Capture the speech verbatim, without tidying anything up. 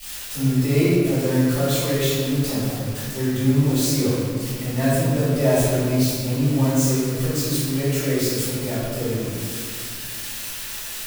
From the day of their incarceration in the temple, their doom was sealed, and nothing but death released anyone save the princes from their traces from captivity.